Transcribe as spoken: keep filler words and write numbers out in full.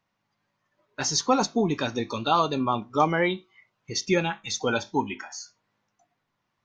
Las Escuelas Públicas del Condado de Montgomery gestiona escuelas públicas.